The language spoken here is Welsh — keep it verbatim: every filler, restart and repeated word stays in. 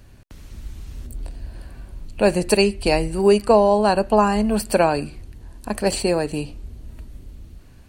Roedd y dreigiau ddwy gôl ar y blaen wrth droi, ac felly oedd hi.